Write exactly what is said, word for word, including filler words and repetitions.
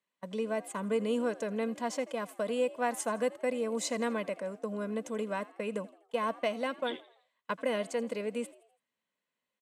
આગલી વાત સાંભળી નહીં હોય તો એમને એમ થશે કે આ ફરી એકવાર સ્વાગત કરીએ એવું શેના માટે કહ્યું, તો હું એમને થોડી વાત કહી દઉં કે આ પહેલાં પણ આપણે અર્ચન ત્રિવેદી